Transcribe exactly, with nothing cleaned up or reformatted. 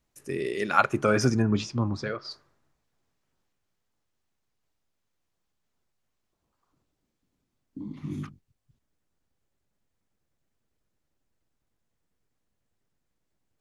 este, el arte y todo eso, tienes muchísimos museos.